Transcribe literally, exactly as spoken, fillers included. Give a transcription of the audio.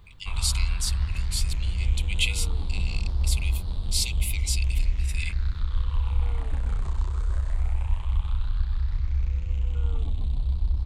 understand someone else's mind, which is uh, a sort of sub-facet of empathy.